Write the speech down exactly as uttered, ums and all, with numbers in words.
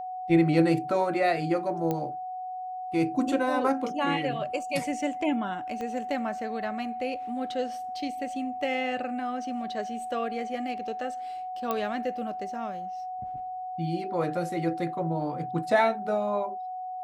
tiene millones de historias y yo como que escucho Y nada tú, más porque, claro, es que ese es el tema, ese es el tema. Seguramente muchos chistes internos y muchas historias y anécdotas que obviamente tú no te sabes. sí, pues entonces yo estoy como escuchando.